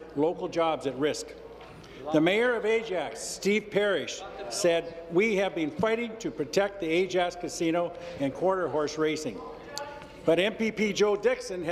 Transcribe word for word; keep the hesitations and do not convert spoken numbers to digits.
local jobs at risk. The Mayor of Ajax, Steve Parrish, said, "We have been fighting to protect the Ajax Casino and quarter horse racing." But M P P Joe Dickson